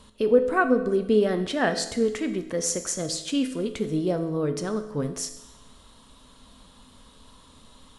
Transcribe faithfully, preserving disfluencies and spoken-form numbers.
It would probably be unjust to attribute this success chiefly to the young lord's eloquence.